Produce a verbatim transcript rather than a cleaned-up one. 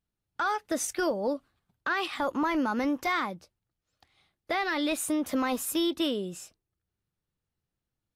After school, I helped my mum and dad. Then I listened to my C Ds.